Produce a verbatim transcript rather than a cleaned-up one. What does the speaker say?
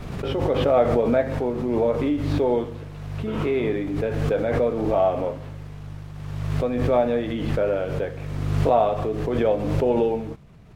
Sokaságban megfordulva így szólt, ki érintette meg a ruhámat? Tanítványai így feleltek, látod, hogyan tolong